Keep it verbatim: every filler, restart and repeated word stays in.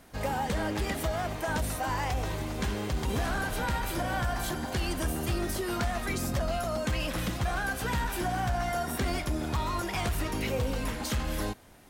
Gotta give up the fight. Love, love, love should be the theme to every story. Love, love, love written on every page.